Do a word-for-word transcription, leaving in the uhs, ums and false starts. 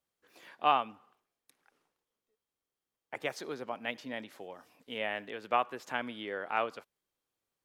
Um, I guess it was about nineteen ninety-four, and it was about this time of year. I was a